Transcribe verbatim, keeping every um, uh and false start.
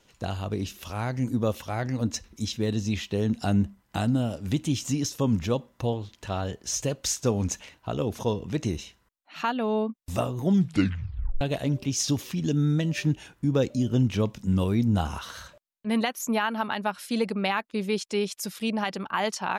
Da habe ich Fragen über Fragen und ich werde sie stellen an Anna Wittig. Sie ist vom Jobportal Stepstones. Hallo, Frau Wittig. Hallo. Warum denn? Ich frage eigentlich so viele Menschen über ihren Job neu nach. In den letzten Jahren haben einfach viele gemerkt, wie wichtig Zufriedenheit im Alltag